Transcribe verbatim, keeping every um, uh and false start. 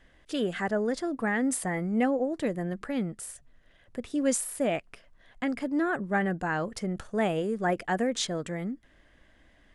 She had a little grandson no older than the prince, but he was sick and could not run about and play like other children.